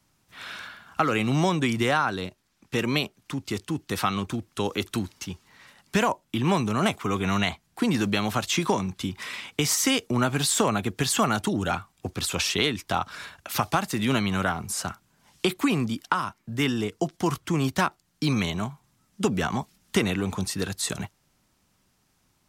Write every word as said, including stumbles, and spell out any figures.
Allora, in un mondo ideale, per me, tutti e tutte fanno tutto e tutti. Però il mondo non è quello che non è, quindi dobbiamo farci i conti. E se una persona che per sua natura o per sua scelta fa parte di una minoranza e quindi ha delle opportunità in meno, dobbiamo tenerlo in considerazione.